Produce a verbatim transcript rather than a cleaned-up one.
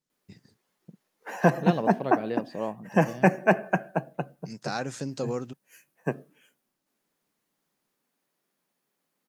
لا انا بتفرج عليها بصراحه، انت فاهم. انت عارف انت برضو